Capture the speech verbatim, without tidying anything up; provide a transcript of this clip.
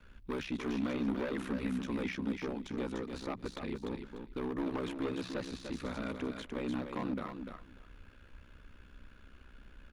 were she to remain away from him till they should be brought together at the supper table, there would almost be a necessity for her to explain her conduct.